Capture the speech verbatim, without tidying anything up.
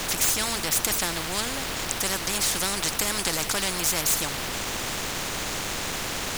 fiction de Stephen Wool traite bien souvent du thème de la colonisation.